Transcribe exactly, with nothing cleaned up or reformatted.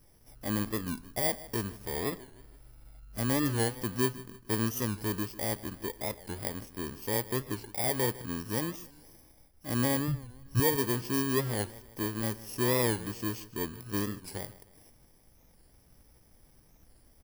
and then for the app info, and then you have to give permission for this app into app to hamster. So I click this add app reasons, and then here you can see you have to make sure this is the green track.